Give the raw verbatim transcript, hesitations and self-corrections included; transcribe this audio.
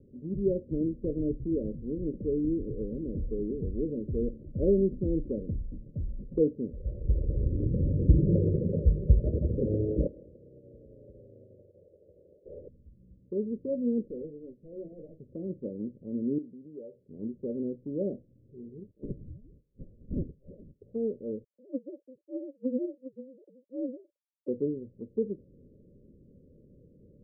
D D S ninety-seven oh two S. We're going to show you, or I'm going to show you, or we're going to show you all these sound settings. Stay tuned. So as we said in the intro, we're going to tell you how about the sound settings on the new D D S ninety-seven oh two S. Mm-hmm. But there's a specific